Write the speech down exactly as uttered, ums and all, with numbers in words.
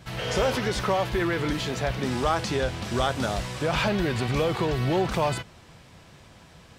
South Africa's craft beer revolution is happening right here, right now. There are hundreds of local, world-class